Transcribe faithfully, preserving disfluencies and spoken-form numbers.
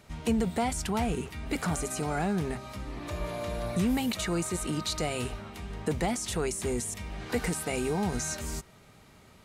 in the best way because it's your own. You make choices each day, the best choices because they're yours.